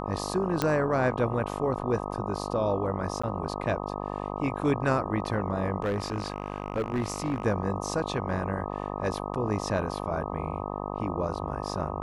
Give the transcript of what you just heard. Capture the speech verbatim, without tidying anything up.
As soon as I arrived, I went forthwith to the stall where my son was kept. He could not return my embraces, but received them in such a manner as fully satisfied me he was my son.